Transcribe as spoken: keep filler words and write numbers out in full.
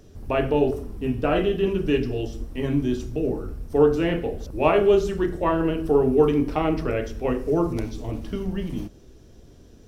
by both indicted individuals and this board. For example, why was the requirement for awarding contracts by ordinance on two readings